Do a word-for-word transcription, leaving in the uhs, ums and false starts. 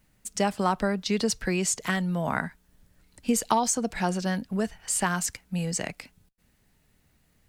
Def Leppard, Judas Priest, and more. He's also the president with Sask Music.